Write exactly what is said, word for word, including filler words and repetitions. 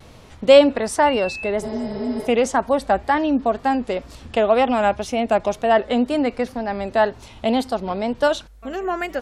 de empresarios que desde hacer esa apuesta tan importante que el gobierno de la presidenta Cospedal entiende que es fundamental en estos momentos. Unos momentos